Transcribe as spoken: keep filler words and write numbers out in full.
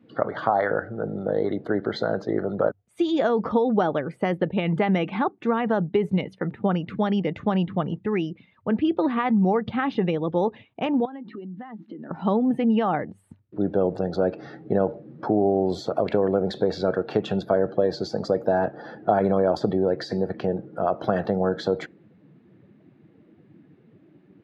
probably higher than the eighty-three percent even. But C E O Cole Weller says the pandemic helped drive up business from twenty twenty to twenty twenty-three when people had more cash available and wanted to invest in their homes and yards. We build things like, you know, pools, outdoor living spaces, outdoor kitchens, fireplaces, things like that. Uh, you know, we also do like significant uh, planting work. So